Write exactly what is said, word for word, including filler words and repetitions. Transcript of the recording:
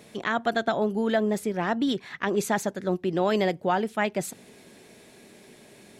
Ang apat na taong gulang na si Rabi, ang isa sa tatlong Pinoy na nag-qualify kasama